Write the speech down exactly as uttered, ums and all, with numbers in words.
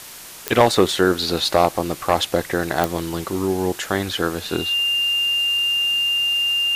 It also serves as a stop on the Prospector and Avonlink rural train services.